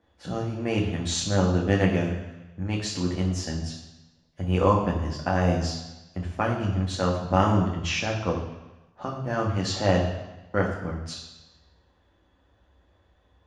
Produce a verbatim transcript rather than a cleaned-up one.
So he made him smell the vinegar mixed with incense, and he opened his eyes, and finding himself bound and shackled, hung down his head earthwards.